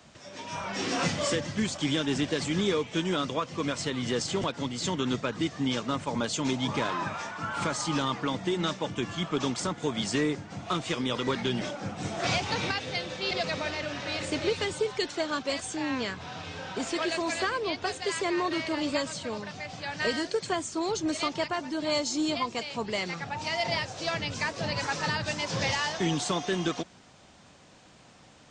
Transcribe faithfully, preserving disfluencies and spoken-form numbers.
Cette puce qui vient des États-Unis a obtenu un droit de commercialisation à condition de ne pas détenir d'informations médicales. Facile à implanter, n'importe qui peut donc s'improviser infirmière de boîte de nuit. C'est plus facile que de faire un piercing. Et ceux qui font ça n'ont pas spécialement d'autorisation. Et de toute façon, je me sens capable de réagir en cas de problème. Une centaine de